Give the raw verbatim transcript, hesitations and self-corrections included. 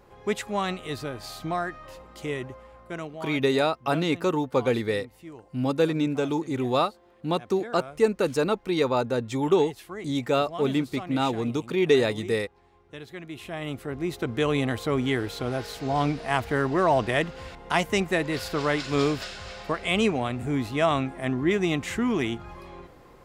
Which one is a smart kid going to want? ಕ್ರೀಡೆಯ ಅನೇಕ ರೂಪಗಳಿವೆ. ಮೊದಲಿನಿಂದಲೂ ಇರುವ ಮತ್ತು ಅತ್ಯಂತ ಜನಪ್ರಿಯವಾದ ಜೂಡೋ ಈಗ ಒಲಿಂಪಿಕ್ನ ಒಂದು ಕ್ರೀಡೆಯಾಗಿದೆ. That is going to be shining for at least a billion or so years, so that's long after we're all dead. I think that it's the right move for anyone who's young and really and truly